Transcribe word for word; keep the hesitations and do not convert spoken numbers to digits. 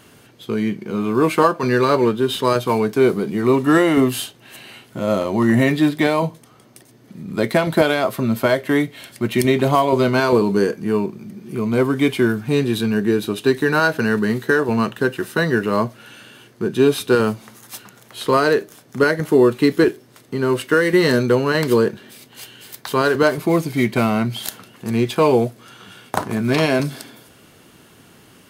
So you, the real sharp one, you're liable to just slice all the way through it. But your little grooves uh, where your hinges go, they come cut out from the factory, but you need to hollow them out a little bit. You'll you'll never get your hinges in there good. So stick your knife in there, being careful not to cut your fingers off. But just uh, slide it back and forth. Keep it, you know, straight in. Don't angle it. Slide it back and forth a few times in each hole, and then